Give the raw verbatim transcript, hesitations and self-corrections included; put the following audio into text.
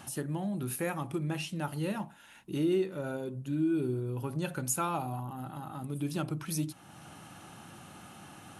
essentiellement de faire un peu machine arrière et euh, de euh, revenir comme ça à un, à un mode de vie un peu plus équilibré.